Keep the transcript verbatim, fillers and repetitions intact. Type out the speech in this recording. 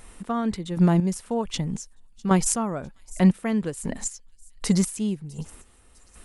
advantage of my misfortunes, my sorrow, and friendlessness, to deceive me.